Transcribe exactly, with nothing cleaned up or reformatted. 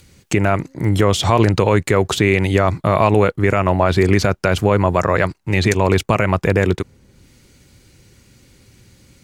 jos hallinto-oikeuksiin ja alueviranomaisiin lisättäisiin voimavaroja, niin silloin olisi paremmat edellytykset